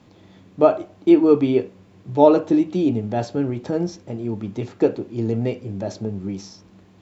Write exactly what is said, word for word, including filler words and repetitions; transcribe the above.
but it will be volatility in investment returns and it will be difficult to eliminate investment risk